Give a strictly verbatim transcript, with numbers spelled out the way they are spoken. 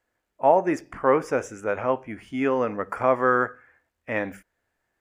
all these processes that help you heal and recover and